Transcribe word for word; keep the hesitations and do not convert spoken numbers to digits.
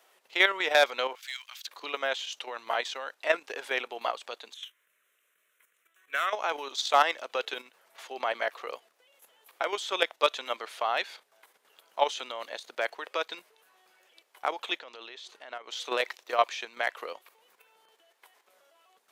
Here we have an overview of the Cooler Master Store in Mysore and the available mouse buttons. Now I will assign a button for my macro. I will select button number five, also known as the backward button. I will click on the list and I will select the option macro.